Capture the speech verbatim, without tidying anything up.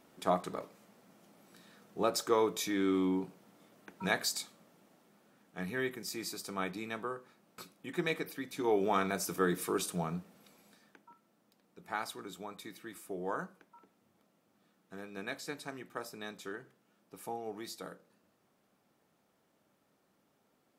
talked about. Let's go to next. And here you can see system I D number. You can make it three two zero one, that's the very first one. The password is one two three four. And then the next time you press and enter, the phone will restart.